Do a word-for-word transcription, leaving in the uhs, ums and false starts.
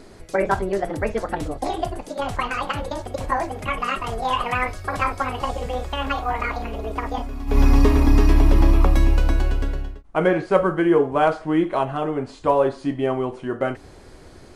Where it's often used as an abrasive or cutting tool. The heating distance of C P M is quite high. Diamond begins to decompose into carbon dioxide in the air at around one thousand four hundred seventy-two degrees Fahrenheit or about eight hundred degrees Celsius. I made a separate video last week on how to install a C B M wheel to your bench.